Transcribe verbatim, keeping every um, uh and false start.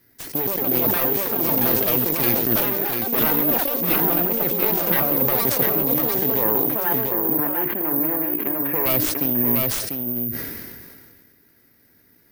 Usually in most cases, um, if this time about this a few weeks ago, we were making a really interesting, interesting